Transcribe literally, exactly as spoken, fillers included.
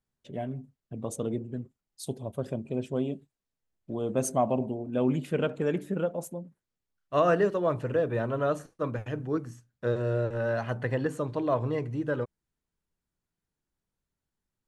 يعني بحب أصالة جدا، صوتها فخم كده شوية. وبسمع برضو لو ليك في الراب كده، ليك في الراب أصلا. اه ليه طبعا في الراب، يعني انا اصلا بحب ويجز، آه حتى كان لسه مطلع اغنيه جديده.